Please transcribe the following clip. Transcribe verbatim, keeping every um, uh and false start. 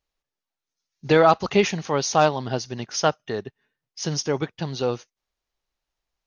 Their application for asylum has been accepted, since they're victims of